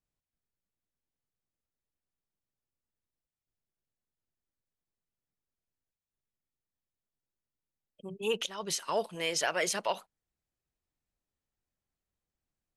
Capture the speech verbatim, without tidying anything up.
Nee, glaube ich auch nicht. Aber ich habe auch